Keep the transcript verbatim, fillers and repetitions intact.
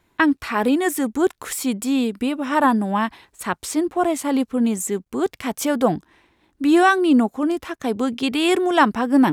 आं थारैनो जोबोद खुसि दि बे भारा न'आ साबसिन फरायसालिफोरनि जोबोद खाथियाव दं। बेयो आंनि नखरनि थाखायबो गेदेर मुलाम्फा गोनां।